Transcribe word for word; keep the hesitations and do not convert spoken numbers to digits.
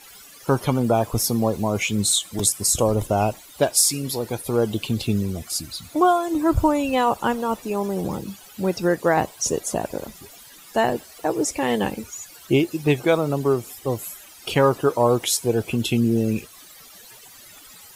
her coming back with some White Martians was the start of that. That seems like a thread to continue next season. Well, and her pointing out, I'm not the only one with regrets, et cetera. That that was kind of nice. It, they've got a number of, of character arcs that are continuing.